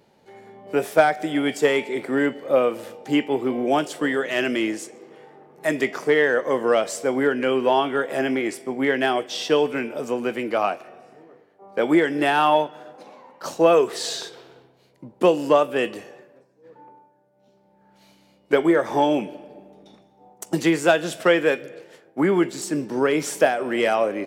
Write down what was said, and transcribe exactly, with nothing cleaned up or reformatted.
The fact that you would take a group of people who once were your enemies and declare over us that we are no longer enemies, but we are now children of the living God. That we are now close, beloved. That we are home. And Jesus, I just pray that we would just embrace that reality